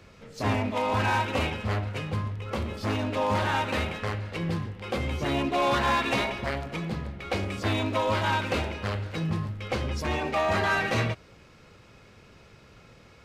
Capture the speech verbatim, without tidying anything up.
Semborable, semborable, semborable, semborable, semborable.